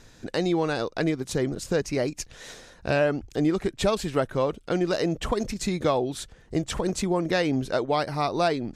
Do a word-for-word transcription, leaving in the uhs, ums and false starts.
Anyone else, any other team, that's thirty-eight. Um, and you look at Chelsea's record, only letting twenty-two goals in twenty-one games at White Hart Lane.